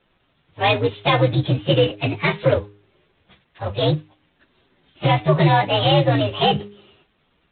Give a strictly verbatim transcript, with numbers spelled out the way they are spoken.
right, which that would be considered an afro. Okay? So that's talking about the hairs on his head.